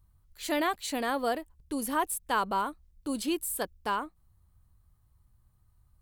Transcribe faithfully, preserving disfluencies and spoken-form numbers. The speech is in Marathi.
क्षणाक्षणावर तुझाच ताबा, तुझीच सत्ता.